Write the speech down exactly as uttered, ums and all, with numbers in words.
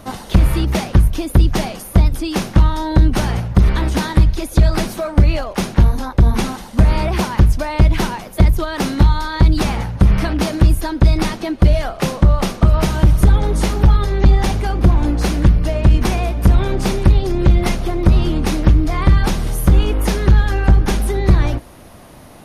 Kissy face, kissy face, sent to your phone, but I'm trying to kiss your lips for real. Uh-huh, uh-huh. Red hearts, red hearts, that's what I'm on, yeah. Come give me something I can feel. Oh, oh, oh. Don't you want me like I want you, baby? Don't you need me like I need you now? See tomorrow, but tonight.